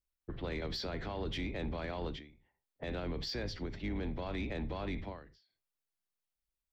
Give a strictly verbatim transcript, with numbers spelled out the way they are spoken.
play of psychology and biology, and I'm obsessed with human body and body parts.